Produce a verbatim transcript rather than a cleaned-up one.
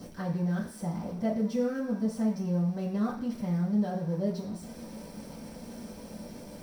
I do not say that the germ of this ideal may not be found in other religions.